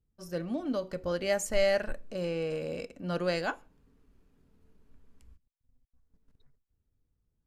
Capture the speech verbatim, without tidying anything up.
del mundo, que podría ser eh, Noruega.